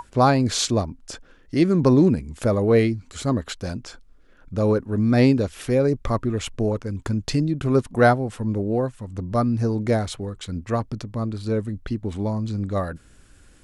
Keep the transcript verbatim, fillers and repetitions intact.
Flying slumped. Even ballooning fell away to some extent, though it remained a fairly popular sport and continued to lift gravel from the wharf of the Bun Hill Gas Works and drop it upon deserving people's lawns and gardens.